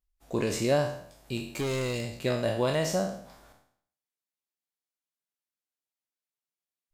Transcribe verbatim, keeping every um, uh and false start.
Curiosidad. ¿Y qué, qué onda? ¿Es buena esa?